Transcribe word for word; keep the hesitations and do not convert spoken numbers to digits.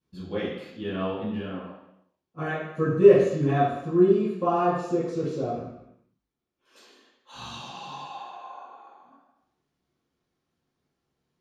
Just wake, you know, in general. All right, for this, you have three, five, six, or seven.